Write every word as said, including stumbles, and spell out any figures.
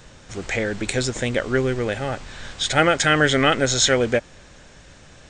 repaired because the thing got really, really hot. So timeout timers are not necessarily bad.